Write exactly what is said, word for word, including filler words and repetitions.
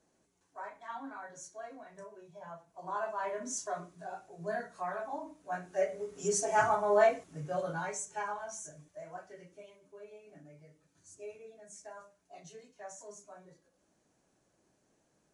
Right now in our display window, we have a lot of items from the Winter Carnival when they used to have on the lake. They built an ice palace and they elected a king and queen and they did skating and stuff. And Judy Kessel is going to